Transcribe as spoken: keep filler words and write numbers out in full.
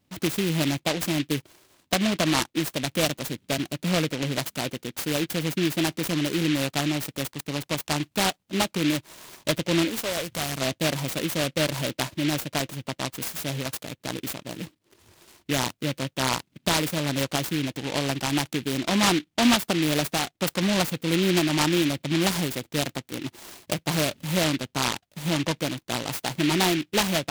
siihen, että useampi tai muutama ystävä kertoi sitten, että he olivat tulleet hyväksikäytetyksi. Ja itse asiassa niissä näkyy sellainen ilmiö, joka ei noissa keskusteluissa koskaan kä- näkynyt, että kun on isoja ikäeroja perheessä, isoja perheitä, niin näissä kaikissa tapauksissa se hyväksikäyttäjä oli isoveli. Ja, ja tota, tämä oli sellainen, joka ei siinä tullut ollenkaan näkyviin. Oman, omasta mielestä, koska mulla se tuli nimenomaan niin, että mun läheiset kertokin, että he, he, on, tota, he on kokenut tällaista. Ja mä näin läheltä